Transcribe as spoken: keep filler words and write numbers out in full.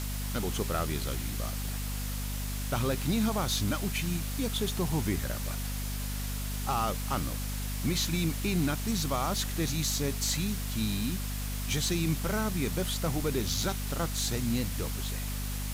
Nebo co právě zažíváte. Tahle kniha vás naučí, jak se z toho vyhrabat. A ano, myslím i na ty z vás, kteří se cítí, že se jim právě ve vztahu vede zatraceně dobře.